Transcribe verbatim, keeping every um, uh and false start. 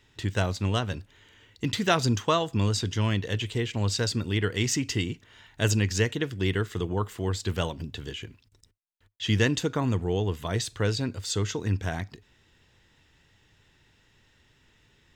two thousand eleven. In two thousand twelve, Melissa joined Educational Assessment Leader A C T as an executive leader for the Workforce Development Division. She then took on the role of Vice President of Social Impact